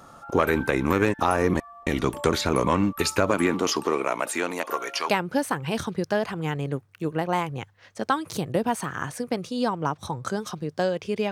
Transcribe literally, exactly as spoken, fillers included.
cuarenta y nueve A M El doctor Salomón estaba viendo su programación y aprovechó โปรแกรมเพื่อสั่งให้คอมพิวเตอร์ทำงานในยุคแรกๆเนี่ยจะต้องเขียนด้วยภาษาซึ่งเป็นที่ยอมรับของเครื่องคอมพิวเตอร์ที่เรียก